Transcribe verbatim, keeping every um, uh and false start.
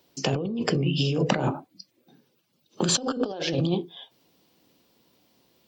сторонниками ее права. Высокое положение